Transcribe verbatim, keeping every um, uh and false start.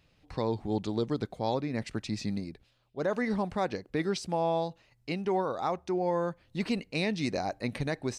pro who will deliver the quality and expertise you need. Whatever your home project, big or small, indoor or outdoor, you can Angie that and connect with